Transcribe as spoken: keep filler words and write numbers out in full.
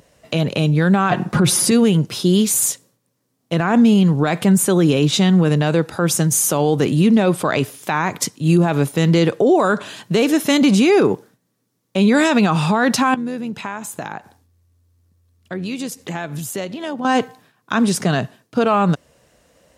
and, and you're not pursuing peace, and I mean reconciliation with another person's soul that you know for a fact you have offended or they've offended you, and you're having a hard time moving past that, or you just have said, you know what, I'm just going to put on the